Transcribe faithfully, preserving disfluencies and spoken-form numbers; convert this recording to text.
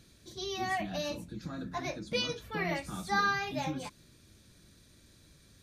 here is a bit big for your side, and yeah.